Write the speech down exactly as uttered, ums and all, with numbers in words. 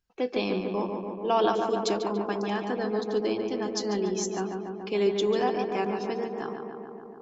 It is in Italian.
Da tempo, Lola fugge accompagnata da uno studente nazionalista, che le giura eterna fedeltà.